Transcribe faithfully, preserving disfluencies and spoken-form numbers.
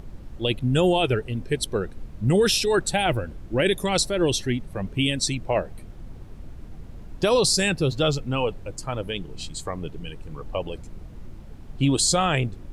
like no other in Pittsburgh. North Shore Tavern, right across Federal Street from P N C Park. De Los Santos doesn't know a, a ton of English. He's from the Dominican Republic. He was signed